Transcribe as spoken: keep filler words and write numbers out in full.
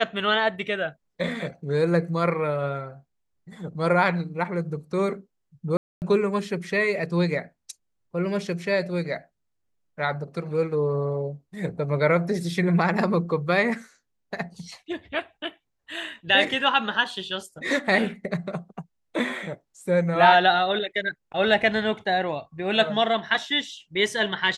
من وانا قد كده. بيقول لك مرة مرة راح راح للدكتور، بيقول له كل ما اشرب شاي اتوجع، كل ما اشرب شاي اتوجع. راح الدكتور بيقول له طب ما جربتش تشيل معلقة من الكوباية؟ ده اكيد واحد محشش يا اسطى. استنى لا واحد. لا، اقول لك انا اقول لك انا نكته اروق. بيقول لك مره محشش بيسأل محشش